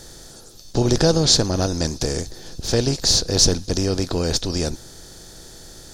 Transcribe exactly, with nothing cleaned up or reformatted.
Publicado semanalmente, Felix es el periódico estudiantil